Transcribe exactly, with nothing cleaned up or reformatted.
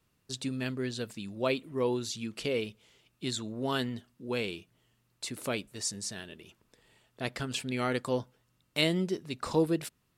as do members of the White Rose U K, is one way to fight this insanity. That comes from the article, End the COVID